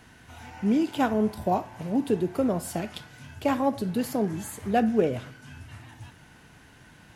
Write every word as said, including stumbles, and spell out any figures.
mille quarante-trois route de Commensac, quarante, deux cent dix, Labouheyre